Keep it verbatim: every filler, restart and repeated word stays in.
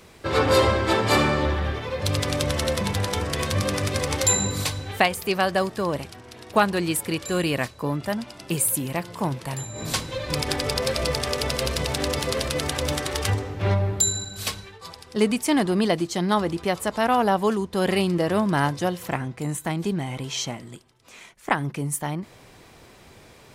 Festival d'autore, quando gli scrittori raccontano e si raccontano. L'edizione duemiladiciannove di Piazza Parola ha voluto rendere omaggio al Frankenstein di Mary Shelley. Frankenstein